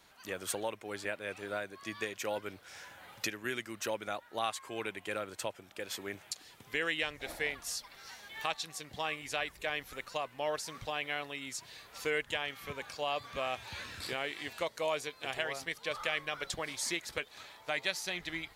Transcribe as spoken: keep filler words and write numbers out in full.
yeah, there's a lot of boys out there today that did their job and did a really good job in that last quarter to get over the top and get us a win. Very young defence. Hutchinson playing his eighth game for the club. Morrison playing only his third game for the club. Uh, you know, you've got guys at uh, Harry Smith just game number twenty-six, but they just seem to be